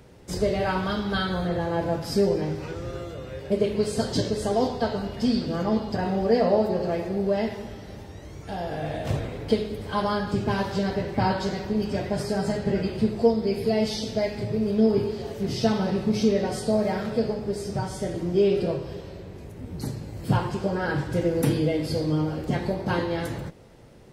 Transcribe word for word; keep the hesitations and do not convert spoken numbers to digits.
svelerà man mano nella narrazione, ed è questa, c'è questa lotta continua, no? Tra amore e odio, tra i due, eh, che avanti pagina per pagina, e quindi ti appassiona sempre di più con dei flashback, quindi noi riusciamo a ricucire la storia anche con questi passi all'indietro, fatti con arte, devo dire, insomma, ti accompagna